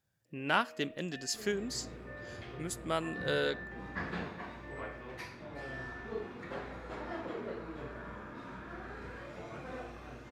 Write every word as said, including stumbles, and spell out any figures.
Nach dem Ende des Films müsste man äh,